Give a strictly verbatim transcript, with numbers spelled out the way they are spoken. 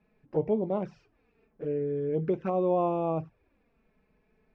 Pues poco más. Eh, he empezado a